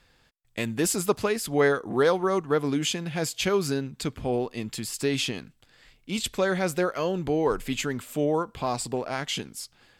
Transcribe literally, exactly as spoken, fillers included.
And this is the place where Railroad Revolution has chosen to pull into station. Each player has their own board featuring four possible actions.